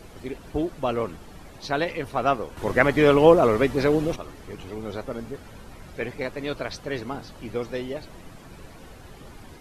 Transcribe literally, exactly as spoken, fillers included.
Es decir, pu balón. Sale enfadado porque ha metido el gol a los veinte segundos, a los dieciocho segundos exactamente, pero es que ha tenido otras tres más y dos de ellas